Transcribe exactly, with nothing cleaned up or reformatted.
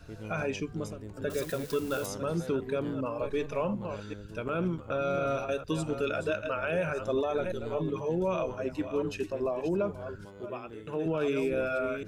آه هيشوف مثلا محتاجة كم طن اسمنت وكم عربية رمل. تمام. آه هتظبط الاداء معاه، هيطلع لك الرمل هو او هيجيب ونش يطلعه لك، وبعدين هو